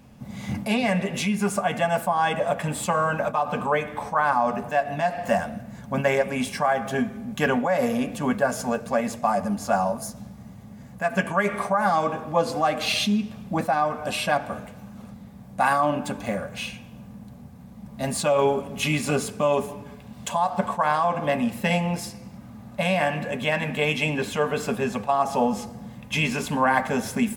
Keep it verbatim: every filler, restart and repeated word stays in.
And Jesus identified a concern about the great crowd that met them when they at least tried to get away to a desolate place by themselves. That the great crowd was like sheep without a shepherd, bound to perish. And so Jesus both taught the crowd many things, and again engaging the service of his apostles, Jesus miraculously